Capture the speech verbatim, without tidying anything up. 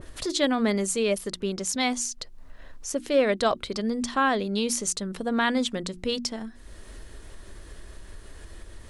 After General Menezes had been dismissed, Sophia adopted an entirely new system for the management of Peter.